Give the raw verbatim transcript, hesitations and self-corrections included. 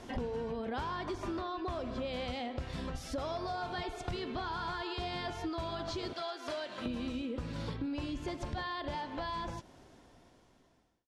О, радісно моє, соловей співає з ночі до зорі, місяць перевес.